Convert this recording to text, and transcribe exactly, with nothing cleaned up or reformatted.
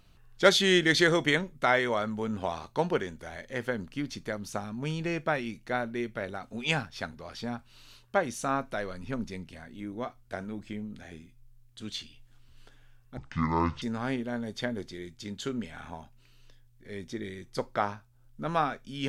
这是历史和平台湾文化广播电台 F M 九七点三，每礼拜一甲礼拜六有影上大声。拜三台湾向前行，由我陈宇钦来主持。啊，真欢喜，咱来请到一个真出名吼，诶，这个作家。那么伊